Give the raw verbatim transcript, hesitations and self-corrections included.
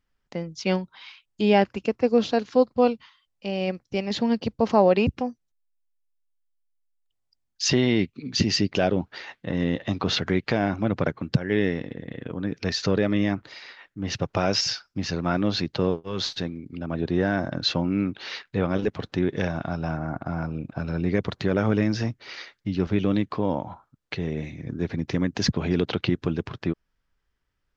atención. ¿Y a ti que te gusta el fútbol? Eh, ¿tienes un equipo favorito? Sí, sí, sí, claro. Eh, en Costa Rica, bueno, para contarle eh, una- la historia mía, mis papás, mis hermanos y todos, en la mayoría son, le van al deportivo, a, a la, al- a la Liga Deportiva Alajuelense, y yo fui el único que definitivamente escogí el otro equipo, el Deportivo